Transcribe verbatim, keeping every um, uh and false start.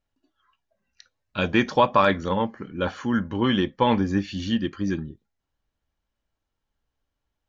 À Détroit par exemple, la foule brûle et pend des effigies des prisonniers.